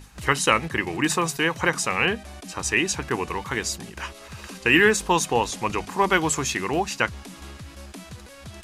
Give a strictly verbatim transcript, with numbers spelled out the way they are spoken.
결산 그리고 우리 선수들의 활약상을 자세히 살펴보도록 하겠습니다. 자, 일요일 스포츠 스포츠 먼저 프로배구 소식으로 시작.